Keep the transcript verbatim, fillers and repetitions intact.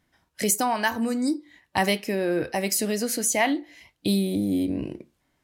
restant en harmonie avec, euh, avec ce réseau social et,